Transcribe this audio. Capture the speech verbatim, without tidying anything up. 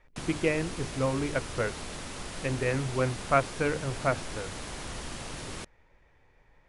It began slowly at first, and then went faster and faster.